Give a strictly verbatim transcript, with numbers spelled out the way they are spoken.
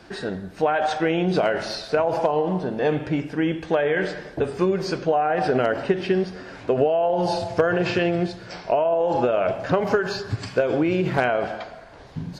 and flat screens, our cell phones and M P three players, the food supplies in our kitchens, the walls, furnishings, all the comforts that we have